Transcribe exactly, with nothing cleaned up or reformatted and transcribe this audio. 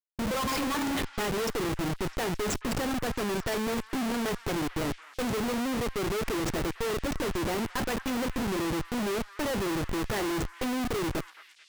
hidrógeno, varios de los manifestantes usaron pasamontañas y no mascarillas. El gobierno recordó que los aeropuertos seguirán a partir del primero de junio para vuelos locales en un treinta